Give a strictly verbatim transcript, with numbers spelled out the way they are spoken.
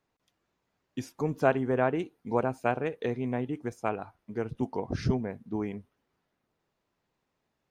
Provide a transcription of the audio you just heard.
Hizkuntzari berari gorazarre egin nahirik bezala, gertuko, xume, duin.